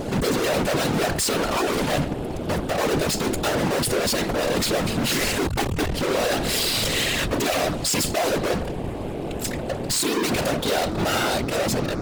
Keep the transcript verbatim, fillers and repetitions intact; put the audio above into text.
Tosiaan tämän jakson aihe, mutta olipas nyt aina muistella sen kuolleeksi jokin. Mutta joo, siis paljon syy, minkä takia mä keräsin